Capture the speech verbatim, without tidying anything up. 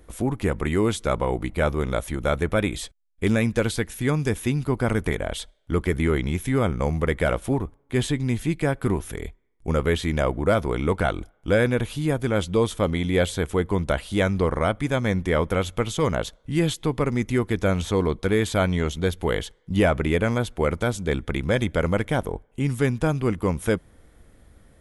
Fourqué-Abrieux estaba ubicado en la ciudad de París, en la intersección de cinco carreteras, lo que dio inicio al nombre Carrefour, que significa cruce. Una vez inaugurado el local, la energía de las dos familias se fue contagiando rápidamente a otras personas, y esto permitió que tan solo tres años después ya abrieran las puertas del primer hipermercado, inventando el concepto